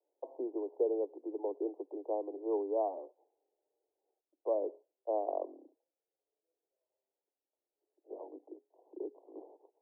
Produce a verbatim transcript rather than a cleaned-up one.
season was setting up to be the most interesting time, and here we are. But um, you know, it's, it's